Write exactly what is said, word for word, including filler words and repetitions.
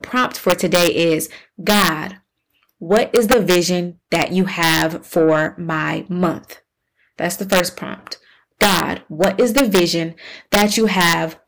prompt for today is, God, what is the vision that you have for my month? That's the first prompt. God, what is the vision that you have